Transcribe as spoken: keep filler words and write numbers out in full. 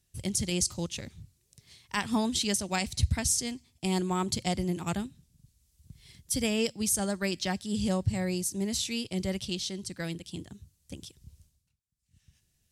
in today's culture. At home, she is a wife to Preston and mom to Eden and Autumn. Today, we celebrate Jackie Hill Perry's ministry and dedication to growing the kingdom. Thank you.